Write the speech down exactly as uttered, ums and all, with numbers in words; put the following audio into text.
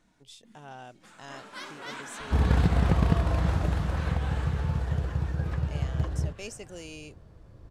Um, at the embassy. And so basically